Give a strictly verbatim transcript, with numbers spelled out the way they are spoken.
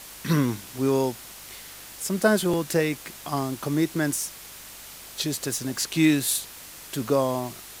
we will sometimes we will take on commitments just as an excuse to go